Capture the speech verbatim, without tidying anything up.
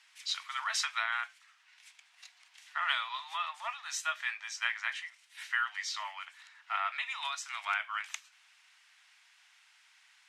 So for the rest of that, I don't know, a lot of the stuff in this deck is actually fairly solid. Uh, maybe Lost in the Labyrinth